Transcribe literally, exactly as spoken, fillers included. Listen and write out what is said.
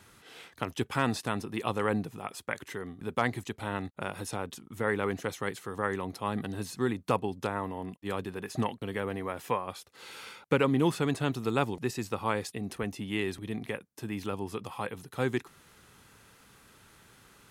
Kind of Japan stands at the other end of that spectrum. The Bank of Japan uh, has had very low interest rates for a very long time and has really doubled down on the idea that it's not going to go anywhere fast. But I mean, also in terms of the level, this is the highest in twenty years. We didn't get to these levels at the height of the COVID.